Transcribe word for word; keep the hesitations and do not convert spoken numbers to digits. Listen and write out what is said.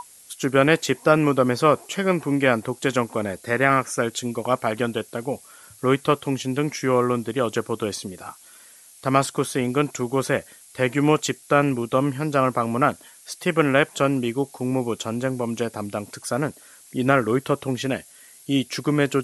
주변의 집단 무덤에서 최근 붕괴한 독재 정권의 대량 학살 증거가 발견됐다고 로이터 통신 등 주요 언론들이 어제 보도했습니다. 다마스쿠스 인근 두 곳의 대규모 집단 무덤 현장을 방문한 스티븐 랩 전 미국 국무부 전쟁범죄 담당 특사는 이날 로이터 통신에 이 죽음의 조짐